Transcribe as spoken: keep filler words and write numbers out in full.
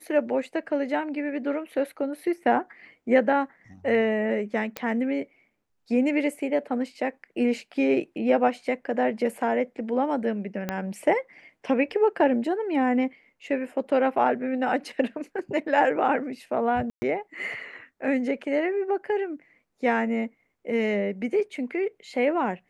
süre boşta kalacağım gibi bir durum söz konusuysa ya da Hı e, hı. yani kendimi yeni birisiyle tanışacak, ilişkiye başlayacak kadar cesaretli bulamadığım bir dönemse tabii ki bakarım canım yani şöyle bir fotoğraf albümünü açarım neler varmış falan diye. Öncekilere bir bakarım. Yani e, bir de çünkü şey var.